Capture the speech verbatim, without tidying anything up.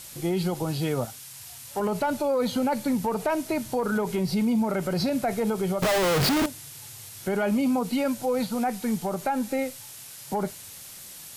que ello conlleva. Por lo tanto, es un acto importante por lo que en sí mismo representa, que es lo que yo acabo de decir, pero al mismo tiempo es un acto importante porque